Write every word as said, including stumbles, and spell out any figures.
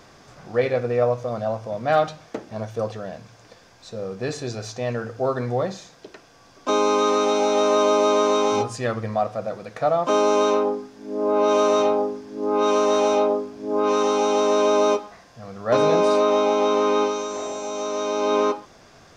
rate of the L F O and L F O amount, and a filter in. So this is a standard organ voice. Let's see how we can modify that with a cutoff. And with resonance.